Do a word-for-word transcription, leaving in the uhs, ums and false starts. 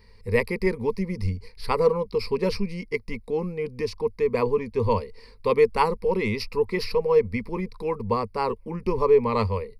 র‍্যাকেটের গতিবিধি সাধারণত সোজাসুজি একটি কোণ নির্দেশ করতে ব্যবহৃত হয়, তবে তার পরে স্ট্রোকের সময় বিপরীত কোর্ট বা তার উল্টোভাবে মারা হয়।